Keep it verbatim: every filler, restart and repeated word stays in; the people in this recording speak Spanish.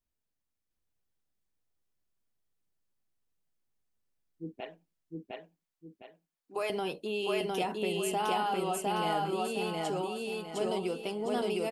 Brutal, brutal, brutal. Bueno, ¿y Bueno, qué has y qué has pensado? ¿A quién le has pensado? ¿A quién le has dicho? dicho? Bueno, yo tengo una Bueno, yo amiga